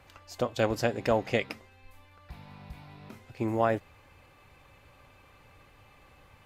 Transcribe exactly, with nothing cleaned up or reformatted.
Stockdale will take the goal kick. Looking wide.